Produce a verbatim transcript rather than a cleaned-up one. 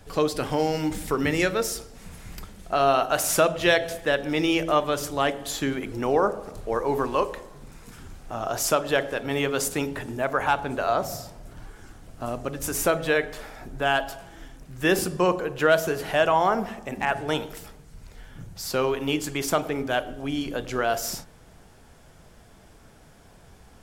close to home for many of us, uh, a subject that many of us like to ignore or overlook, uh, a subject that many of us think could never happen to us, uh, but it's a subject that this book addresses head on and at length. So it needs to be something that we address.